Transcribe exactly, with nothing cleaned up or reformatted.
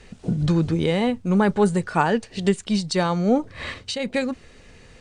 duduie, nu mai poți de cald și deschizi geamul și ai pierdut